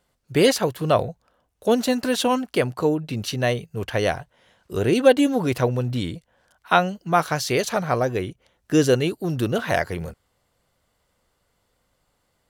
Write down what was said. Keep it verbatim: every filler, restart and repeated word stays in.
बे सावथुनाव कनसेनट्रेशन केम्पखौ दिन्थिनाय नुथाया ओरैबादि मुगैथावमोन दि आं माखासे सानहालागै गोजोनै उन्दुनो हायाखैमोन।